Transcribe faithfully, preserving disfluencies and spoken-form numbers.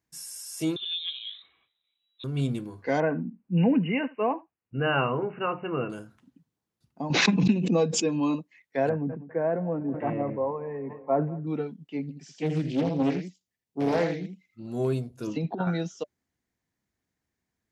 Sim, no mínimo. Cara, num dia só? Não, um final de semana. Um final de semana. Cara, é muito caro, mano. O carnaval é quase dura. quinze dias, né? Muito. cinco mil só.